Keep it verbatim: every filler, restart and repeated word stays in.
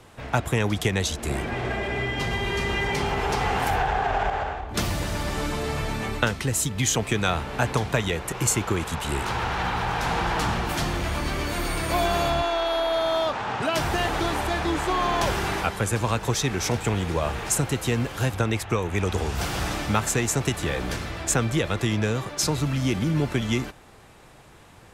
après un week-end agité. Un classique du championnat attend Payet et ses coéquipiers. Oh, la tête de Sédouzo! Après avoir accroché le champion lillois, Saint-Etienne rêve d'un exploit au Vélodrome. Marseille-Saint-Etienne, samedi à vingt et une heures, sans oublier Lille-Montpellier